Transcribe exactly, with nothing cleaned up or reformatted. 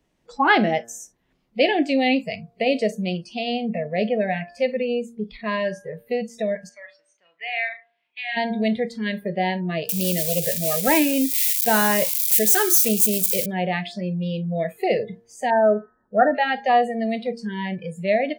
climates, they don't do anything. They just maintain their regular activities because their food store source is still there. And wintertime for them might mean a little bit more rain, but for some species, it might actually mean more food. So what a bat does in the wintertime is very